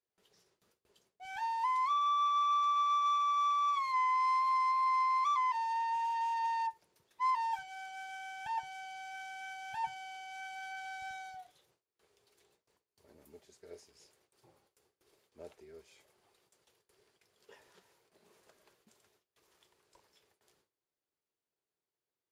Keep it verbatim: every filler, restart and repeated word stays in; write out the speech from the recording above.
Bueno, muchas gracias, Matios.